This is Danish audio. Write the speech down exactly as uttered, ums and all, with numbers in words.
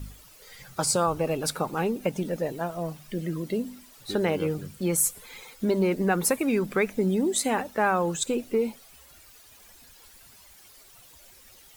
Og så hvad der ellers kommer, ikke? Adil og Daller og Dudley ikke? Sådan det er det jo. Yes. Men øh, nå, så kan vi jo break the news her. Der er jo sket det.